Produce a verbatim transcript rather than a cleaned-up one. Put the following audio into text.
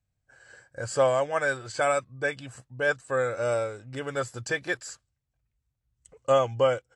And so I want to shout out, thank you, Beth, for uh, giving us the tickets. Um, but